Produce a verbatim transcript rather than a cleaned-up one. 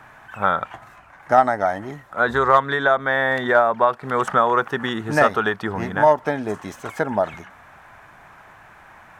हाँ गाना गाएंगे। जो रामलीला में या बाकी में उसमें औरतें भी हिस्सा तो लेती होंगी ना? औरतें नहीं लेती, सिर्फ मर्द।